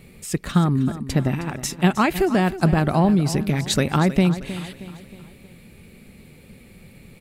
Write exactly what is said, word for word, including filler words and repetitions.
succumb, succumb to that. To that. And I feel that about all music, actually. I think